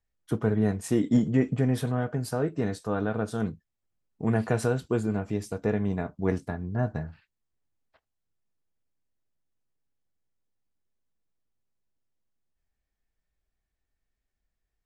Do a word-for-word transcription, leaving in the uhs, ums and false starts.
Súper bien, sí, y yo, yo en eso no había pensado y tienes toda la razón. Una casa después de una fiesta termina vuelta en nada.